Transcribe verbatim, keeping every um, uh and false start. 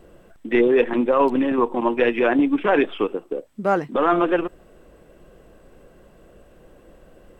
دەیەوێت هەنگاو بنێت وە کۆمەلگای جیهانی گوشاری خسۆتەکە بەڵام مەگەر